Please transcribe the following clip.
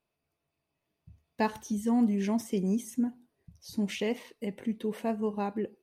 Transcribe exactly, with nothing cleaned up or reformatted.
Partisan du jansénisme, son chef est plutôt favorable